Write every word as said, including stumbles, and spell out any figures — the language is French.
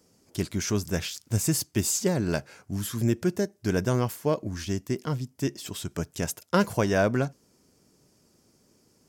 quelque chose d'assez spécial. Vous vous souvenez peut-être de la dernière fois où j'ai été invité sur ce podcast incroyable.